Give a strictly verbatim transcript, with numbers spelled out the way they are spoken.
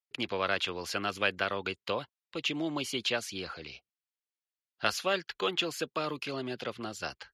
не поворачивался назвать дорогой то, почему мы сейчас ехали. Асфальт кончился пару километров назад.